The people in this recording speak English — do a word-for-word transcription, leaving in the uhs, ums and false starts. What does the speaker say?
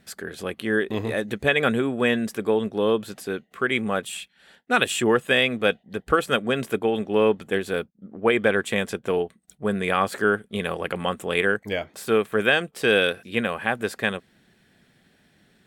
Oscars. Like you're mm-hmm. uh, depending on who wins the Golden Globes, it's a pretty much not a sure thing, but the person that wins the Golden Globe, there's a way better chance that they'll win the Oscar, you know, like a month later. Yeah. So for them to, you know, have this kind of